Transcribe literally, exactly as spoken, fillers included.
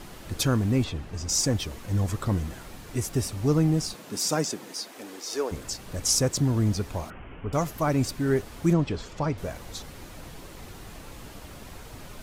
Determination is essential in overcoming them. It's this willingness, decisiveness, and resilience that sets Marines apart. With our fighting spirit, we don't just fight battles,